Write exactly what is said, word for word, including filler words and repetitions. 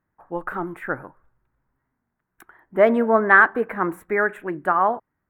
will come true. Then you will not become spiritually dull